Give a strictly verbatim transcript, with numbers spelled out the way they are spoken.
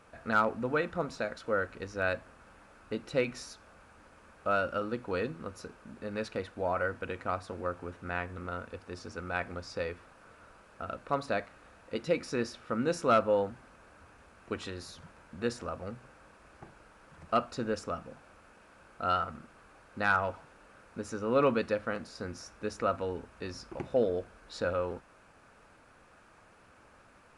Now, the way pump stacks work is that it takes a, a liquid, let's say, in this case water, but it can also work with magma if this is a magma safe uh, pump stack. It takes this from this level, which is this level, up to this level. Um, now, this is a little bit different since this level is a hole, so